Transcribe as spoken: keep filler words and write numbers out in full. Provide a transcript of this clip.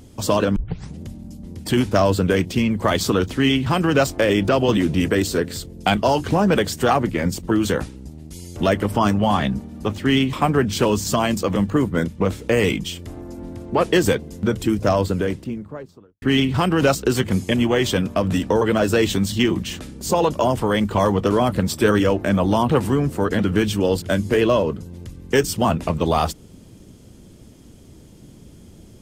Autumn two thousand eighteen Chrysler three hundred S A W D Basics, an all-climate extravagance cruiser. Like a fine wine, the three hundred shows signs of improvement with age. What is it? The two thousand eighteen Chrysler three hundred S is a continuation of the organization's huge, solid offering car with a rockin' stereo and a lot of room for individuals and payload. It's one of the last